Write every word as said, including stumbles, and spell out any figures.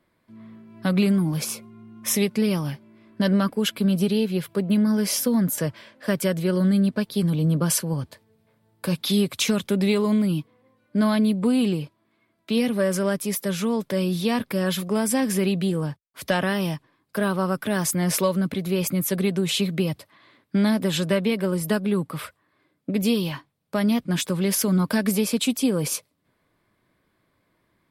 Оглянулась. Светлело. Над макушками деревьев поднималось солнце, хотя две луны не покинули небосвод. Какие к черту две луны? Но они были. Первая золотисто-желтая и яркая, аж в глазах зарябила. Вторая — кроваво-красная, словно предвестница грядущих бед. Надо же, добегалась до глюков. Где я? Понятно, что в лесу, но как здесь очутилась?